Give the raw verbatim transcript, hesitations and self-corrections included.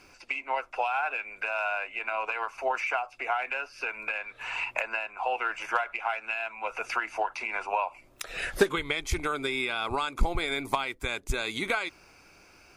to beat North Platte, and uh, you know they were four shots behind us, and then and then Holdridge is right behind them with a three fourteen as well. I think we mentioned during the uh, Ron Coleman invite that uh, you guys